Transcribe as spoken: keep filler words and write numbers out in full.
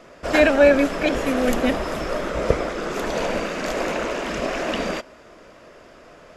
Первая рыбка сегодня.